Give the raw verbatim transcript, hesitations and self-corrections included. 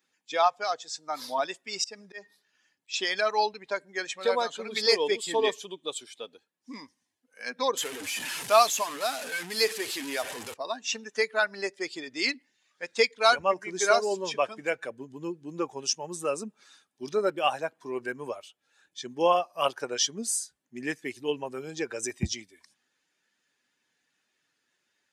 C H P açısından muhalif bir isimdi. Şeyler oldu, bir takım gelişmelerden sonra milletvekili. Sorosçulukla suçladı. Hmm. E, doğru söylemiş. Daha sonra e, milletvekili yapıldı falan. Şimdi tekrar milletvekili değil ve tekrar Kemal Kılıçdaroğlu, çıkın... bak bir dakika bunu, bunu da konuşmamız lazım. Burada da bir ahlak problemi var. Şimdi bu arkadaşımız milletvekili olmadan önce gazeteciydi.